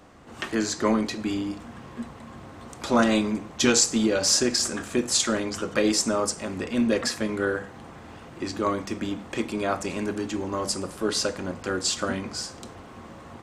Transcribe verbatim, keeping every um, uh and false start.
is going to be playing just the uh, sixth and fifth strings, the bass notes, and the index finger is going to be picking out the individual notes on the first, second, and third strings.